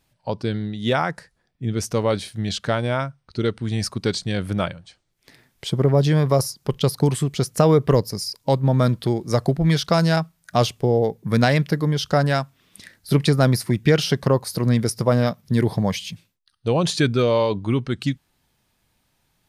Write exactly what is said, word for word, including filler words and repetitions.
o tym, jak inwestować w mieszkania, które później skutecznie wynająć. Przeprowadzimy Was podczas kursu przez cały proces, od momentu zakupu mieszkania, aż po wynajem tego mieszkania. Zróbcie z nami swój pierwszy krok w stronę inwestowania w nieruchomości. Dołączcie do grupy kilku